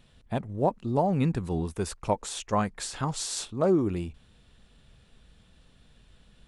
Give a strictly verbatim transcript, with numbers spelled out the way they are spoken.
At what long intervals this clock strikes, how slowly!